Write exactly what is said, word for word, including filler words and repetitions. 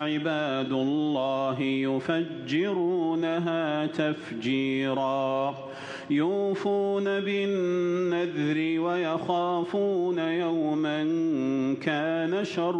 عباد الله يفجرونها تفجيرا يوفون بالنذر ويخافون يوما كان شر